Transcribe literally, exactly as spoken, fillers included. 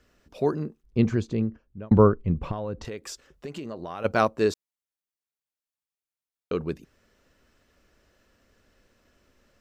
Important, interesting number in politics. Thinking a lot about this with